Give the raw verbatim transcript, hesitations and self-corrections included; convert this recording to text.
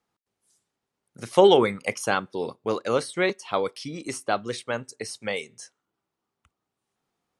The following example will illustrate how a key establishment is made.